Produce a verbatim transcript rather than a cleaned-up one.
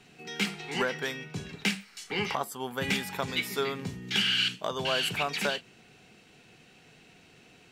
repping. Possible venues coming soon. Otherwise, contact